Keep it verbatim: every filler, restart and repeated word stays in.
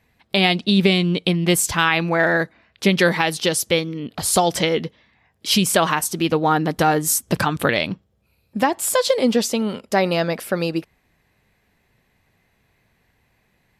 And even in this time where Ginger has just been assaulted, she still has to be the one that does the comforting. That's such an interesting dynamic for me. Because